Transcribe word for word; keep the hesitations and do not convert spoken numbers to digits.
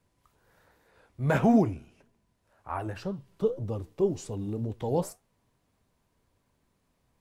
مهول علشان تقدر توصل لمتوسط